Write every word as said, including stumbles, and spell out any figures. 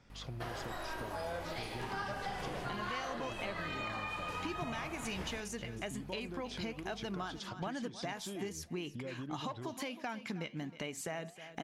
선물로 셉시다. And available everywhere. People magazine chose it as an April pick of the month, one of the best this week. A hopeful take on commitment, they said.